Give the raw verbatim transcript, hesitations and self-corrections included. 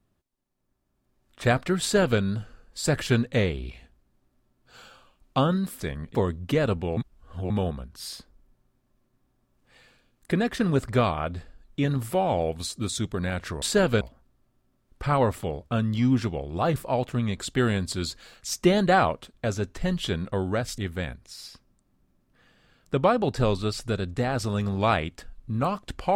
Chapter seven, Section A. Unforgettable moments. Connection with God involves the supernatural. Seven powerful, unusual, life-altering experiences stand out as attention-arresting events. The Bible tells us that a dazzling light knocked Paul